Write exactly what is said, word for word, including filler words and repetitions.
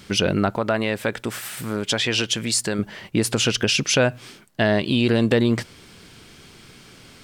że nakładanie efektów w czasie rzeczywistym jest troszeczkę szybsze i rendering